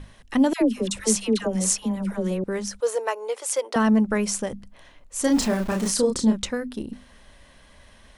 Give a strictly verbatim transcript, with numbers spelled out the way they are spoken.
Another gift received on the scene of her labors was a magnificent diamond bracelet sent her by the Sultan of Turkey.